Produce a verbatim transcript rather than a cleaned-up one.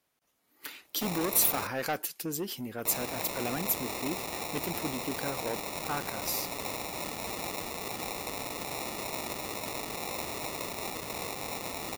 Kiburz verheiratete sich in ihrer Zeit als Parlamentsmitglied mit dem Politiker Rob Akers.